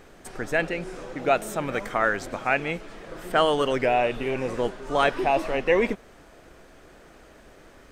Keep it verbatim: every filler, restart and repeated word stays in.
Presenting, we've got some of the cars behind me. Fellow little guy doing his little live cast right there. We can